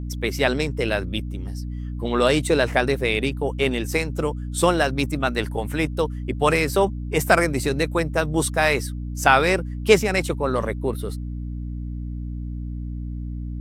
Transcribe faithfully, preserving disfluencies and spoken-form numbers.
especialmente las víctimas. Como lo ha dicho el alcalde Federico, en el centro son las víctimas del conflicto y por eso esta rendición de cuentas busca eso, saber qué se han hecho con los recursos,